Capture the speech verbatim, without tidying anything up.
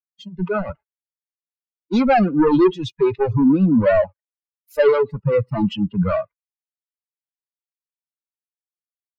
to God. Even religious people who mean well fail to pay attention to God.